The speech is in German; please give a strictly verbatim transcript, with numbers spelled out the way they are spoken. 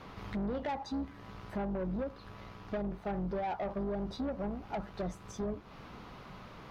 Negativ formuliert, wenn von der Orientierung auf das Ziel